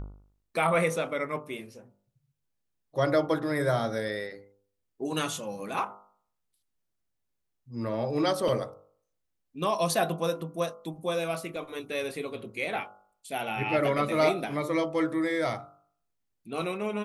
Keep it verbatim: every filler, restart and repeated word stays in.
Cabeza, pero no piensa. ¿Cuántas oportunidades? Una sola. No, una sola. No, o sea, tú puedes, tú puedes, tú puedes básicamente decir lo que tú quieras. O sea, Sí, la, pero hasta que una te sola, rinda. una sola oportunidad. No, no, no, no.